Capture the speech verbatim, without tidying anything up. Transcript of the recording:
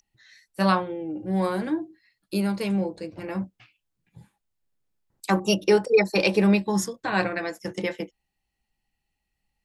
sei lá, um, um ano e não tem multa, entendeu? É o que eu teria feito, é que não me consultaram, né? Mas o que eu teria feito.